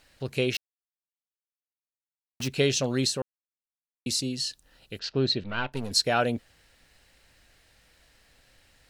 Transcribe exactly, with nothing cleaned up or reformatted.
application, educational resources, exclusive mapping and scouting,